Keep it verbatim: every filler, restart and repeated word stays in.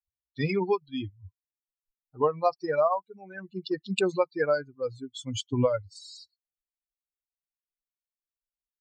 Tem o Rodrigo. Agora no lateral, que eu não lembro quem que é. Quem que é os laterais do Brasil que são titulares?